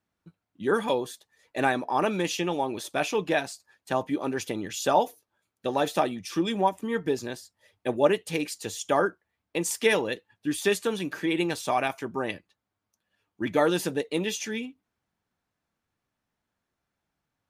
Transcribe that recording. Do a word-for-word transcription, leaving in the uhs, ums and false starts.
your host, and I am on a mission along with special guests to help you understand yourself, the lifestyle you truly want from your business, and what it takes to start and scale it through systems and creating a sought-after brand. Regardless of the industry